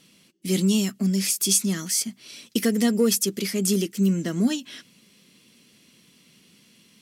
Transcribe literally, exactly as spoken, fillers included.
Вернее, он их стеснялся. И когда гости приходили к ним домой,